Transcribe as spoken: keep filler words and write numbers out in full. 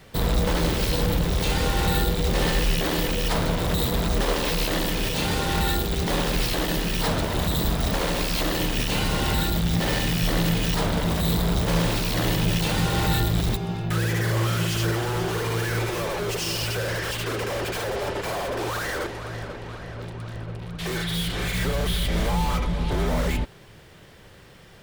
It's just not right.